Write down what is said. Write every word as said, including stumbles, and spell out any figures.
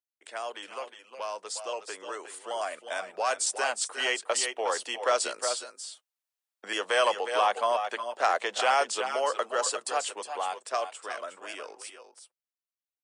Cloudy look while the sloping roof line and wide stance create a sporty presence. The available black optic package adds a more aggressive touch with blacked out trim and wheels.